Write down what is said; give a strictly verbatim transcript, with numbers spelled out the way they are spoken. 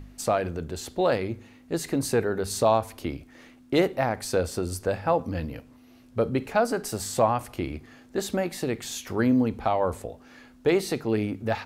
side of the display is considered a soft key. It accesses the help menu. But because it's a soft key, this makes it extremely powerful. Basically, the